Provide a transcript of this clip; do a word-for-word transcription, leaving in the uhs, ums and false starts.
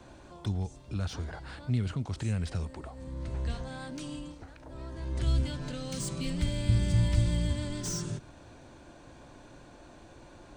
tuvo la suegra. Nieves con Costrina en estado puro. Dentro de otros pies.